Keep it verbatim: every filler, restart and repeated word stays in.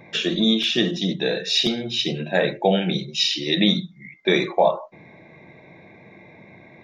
十一世纪的新形态公民协力与对话